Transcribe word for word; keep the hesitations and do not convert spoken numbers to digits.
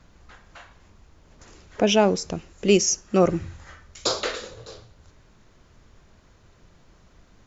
пожалуйста плиз норм